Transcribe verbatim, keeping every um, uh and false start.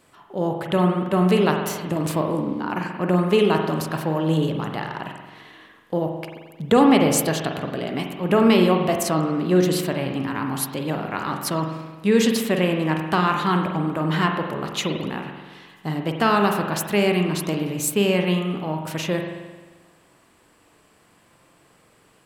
Och de, de vill att de får ungar och de vill att de ska få leva där. Och de är det största problemet och de är jobbet som djurskyddsföreningarna måste göra. Alltså djurskyddsföreningar tar hand om de här populationer, betalar för kastrering och sterilisering och försöker